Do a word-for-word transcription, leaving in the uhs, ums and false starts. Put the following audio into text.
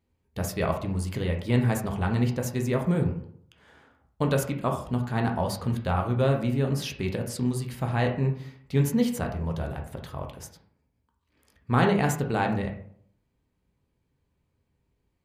Dass wir auf die Musik reagieren, heißt noch lange nicht, dass wir sie auch mögen. Und das gibt auch noch keine Auskunft darüber, wie wir uns später zu Musik verhalten, die uns nicht seit dem Mutterleib vertraut ist. Meine erste bleibende